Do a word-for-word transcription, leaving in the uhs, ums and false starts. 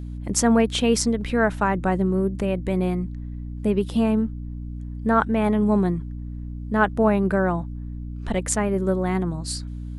in some way chastened and purified by the mood they had been in. They became not man and woman, not boy and girl, but excited little animals.